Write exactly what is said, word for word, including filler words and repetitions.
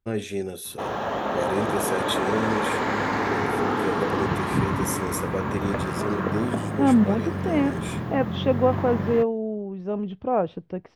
Imagina só, quarenta e sete anos, ele falou que já dá pra ter feito assim, essa bateria de exame desde os É meus muito quarenta tempo. anos. É, tu chegou a fazer o exame de próstata, que